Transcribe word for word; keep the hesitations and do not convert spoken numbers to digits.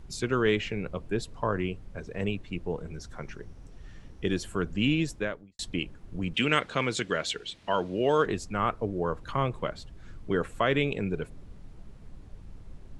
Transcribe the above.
consideration of this party as any people in this country. It is for these that we speak. We do not come as aggressors. Our war is not a war of conquest. We are fighting in the defense